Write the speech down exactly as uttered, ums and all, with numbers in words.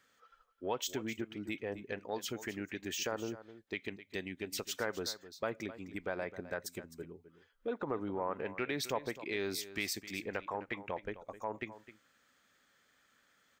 Watch the video till the end, and also if you're new to this channel, they can, then you can subscribe us by clicking the bell icon that's given below. Welcome everyone, and today's topic is basically an accounting topic. Accounting